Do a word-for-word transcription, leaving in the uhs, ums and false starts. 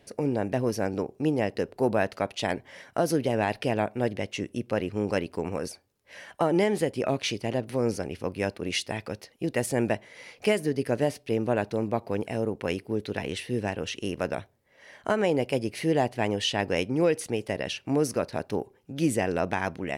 Az onnan behozandó minél több kobalt kapcsán az ugyebár kell a nagybecsű ipari hungarikumhoz. A nemzeti aksi telep vonzani fogja a turistákat. Jut eszembe, kezdődik a Veszprém-Balaton-Bakony Európai Kulturális Főváros évada, amelynek egyik főlátványossága egy nyolc méteres, mozgatható Gizella bábule.